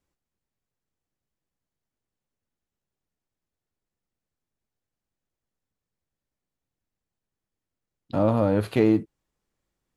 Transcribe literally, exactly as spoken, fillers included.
Aham, eu fiquei.